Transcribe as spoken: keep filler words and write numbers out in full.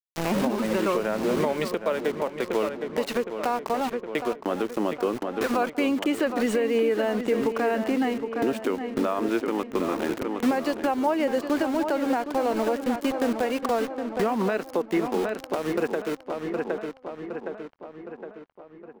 No, mi se pare că e foarte cool. Deci veți sta acolo? Sigur. Mă duc să mă torn. Vor fi închise frizăriile în timpul carantinei? Nu știu, dar am zis că mă torn înainte. Mergeți la mall, e destul de multă lume acolo, nu vă simțiți în pericol? Eu am mers tot timpul. Am impresia că...